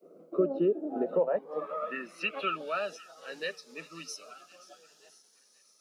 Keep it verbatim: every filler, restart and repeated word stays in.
Côtier, mais correct, des ételoises, un net m'éblouissant.